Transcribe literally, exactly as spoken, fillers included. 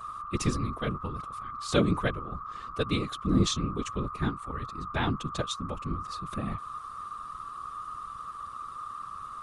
It is an incredible little fact, so incredible that the explanation which will account for it is bound to touch the bottom of this affair.